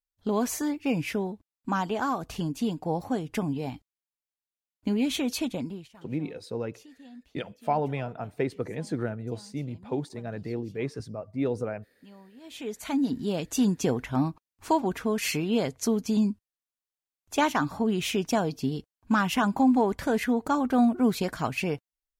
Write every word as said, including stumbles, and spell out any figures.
罗斯认输，马里奥挺进国会众院。纽约市确诊率上升。Media, so like, you know, follow me on, on Facebook and Instagram, and you'll see me posting on a daily basis about deals that I'm. 纽约市餐饮业近九成付不出十月租金。家长呼吁市教育局马上公布特殊高中入学考试